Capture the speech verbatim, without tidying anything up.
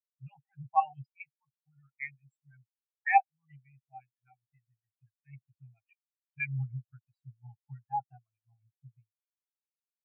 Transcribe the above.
Don't forget to follow us Facebook, Twitter, and Instagram at Murray Bayside, and obviously, as I just said, thank you so much to everyone who purchased Super Bowl for halftime money going to the